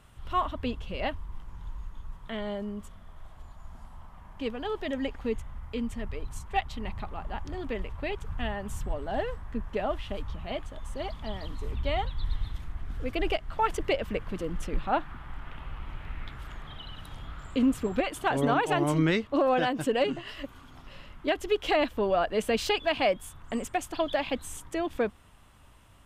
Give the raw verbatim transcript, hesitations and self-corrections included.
part her beak here and give a little bit of liquid into her beak. Stretch her neck up like that, a little bit of liquid, and swallow. Good girl, shake your head, that's it, and do it again. We're going to get quite a bit of liquid into her. In small bits, that's or nice. On, or on me. Or on Anthony. You have to be careful like this. They shake their heads, and it's best to hold their heads still for a